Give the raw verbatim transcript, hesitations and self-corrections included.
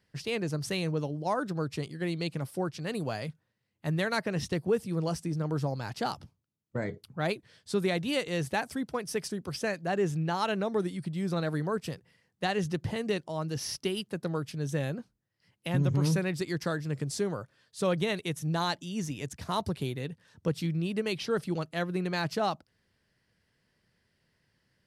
understand is I'm saying with a large merchant, you're going to be making a fortune anyway, and they're not going to stick with you unless these numbers all match up. Right. Right. So the idea is that three point six three percent, that is not a number that you could use on every merchant. That is dependent on the state that the merchant is in and mm-hmm. the percentage that you're charging a consumer. So again, it's not easy. It's complicated, but you need to make sure if you want everything to match up,